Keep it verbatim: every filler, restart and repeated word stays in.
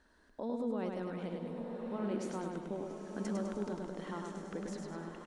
All the way they were ahead of me, one on each side of the port, until I pulled up at the house of bricks and road.